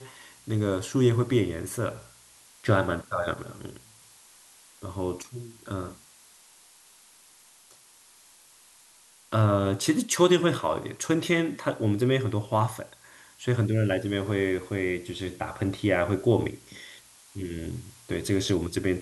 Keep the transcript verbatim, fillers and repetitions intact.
那个树叶会变颜色，就还蛮漂亮的。嗯，然后春嗯呃，其实秋天会好一点，春天它我们这边有很多花粉，所以很多人来这边会会就是打喷嚏啊，会过敏。嗯，对，这个是我们这边。